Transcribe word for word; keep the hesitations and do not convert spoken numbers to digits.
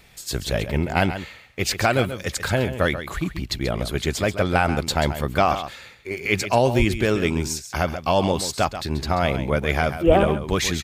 have taken, and it's kind of it's kind of very creepy, to be honest with you. It's like the land that time forgot. It's all these buildings have almost stopped in time, where they have, you know, bushes